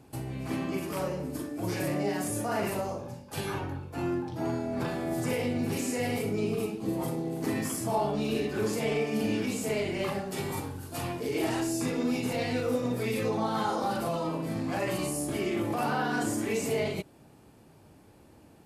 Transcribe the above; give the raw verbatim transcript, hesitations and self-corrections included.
И вконь уже не споет. День весенний, вспомни друзей и веселье. Я всю неделю пью молоко, риски в воскресенье.